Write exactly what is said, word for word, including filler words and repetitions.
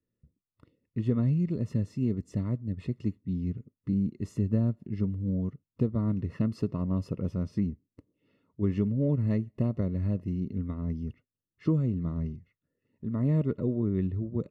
الجماهير الأساسية بتساعدنا بشكل كبير باستهداف جمهور تبعا لخمسة عناصر أساسية، والجمهور هاي تابع لهذه المعايير. شو هاي المعايير؟ المعيار الأول اللي هو